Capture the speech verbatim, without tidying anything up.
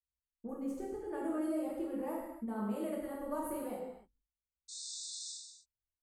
உன் இஷ்டத்துக்கு நடுவழியில இறக்கி விடுற, நான் மேலிடத்துல புகார் செய்வேன்.